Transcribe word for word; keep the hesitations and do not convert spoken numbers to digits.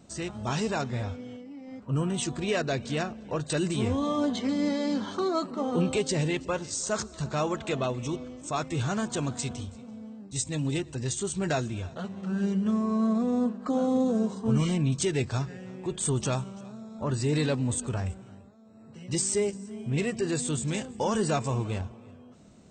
से बाहर आ गया। उन्होंने शुक्रिया अदा किया और चल दिए। उनके चेहरे पर सख्त थकावट के बावजूद फातिहाना चमक सी थी, जिसने मुझे तजस्सुस में डाल दिया। उन्होंने नीचे देखा, कुछ सोचा और ज़ेरे लब मुस्कुराए, जिससे मेरे तजस्सुस में और इजाफा हो गया।